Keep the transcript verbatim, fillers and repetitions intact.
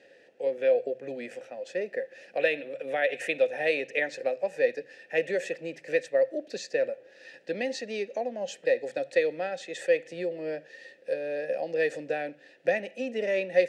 wel op Louis van Gaal, zeker. Alleen waar ik vind dat hij het ernstig laat afweten, hij durft zich niet kwetsbaar op te stellen. De mensen die ik allemaal spreek, of nou Theo Maas is, Freek de Jonge, uh, André van Duin, bijna iedereen heeft